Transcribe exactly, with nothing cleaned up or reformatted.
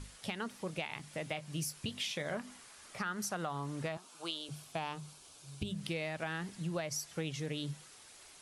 cannot forget that this picture comes along with uh, bigger uh, U S Treasury